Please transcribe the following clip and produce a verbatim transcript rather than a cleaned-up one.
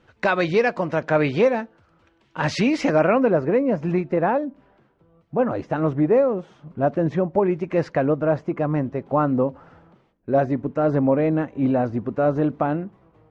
cabellera contra cabellera. Así se agarraron de las greñas, literal. Bueno, ahí están los videos. La tensión política escaló drásticamente cuando las diputadas de Morena y las diputadas del P A N